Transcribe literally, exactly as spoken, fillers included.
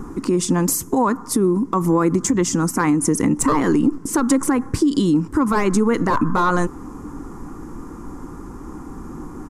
education and sport to avoid the traditional sciences entirely. Subjects like P E provide you with that balance